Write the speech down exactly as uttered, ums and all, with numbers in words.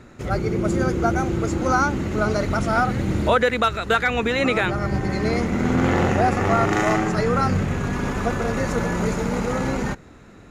Lagi di posisi lagi belakang, bus pulang, pulang dari pasar. Oh, dari belakang mobil ini, Kang? Belakang mobil ini. Saya sempat bawa sayuran, sempat berhenti di sini dulu nih.